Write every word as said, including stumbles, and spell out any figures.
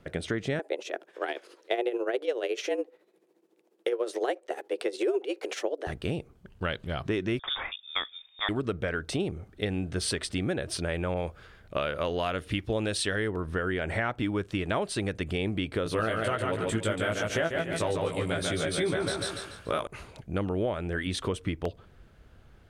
Second straight championship. Right. And in regulation, it was like that because U M D controlled that, that game. Right, yeah. They, they they were the better team in the sixty minutes. And I know uh, a lot of people in this area were very unhappy with the announcing at the game because we're not talking about the two-time national champions. It's all about U M S, U M S, U M S. Well, number one, they're East Coast people.